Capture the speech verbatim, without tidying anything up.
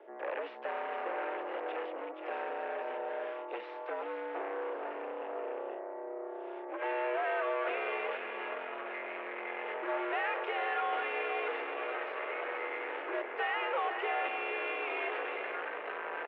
Pero es tarde, ya es muy tarde, y estoy. Me debo ir, no me quiero ir, me tengo que ir.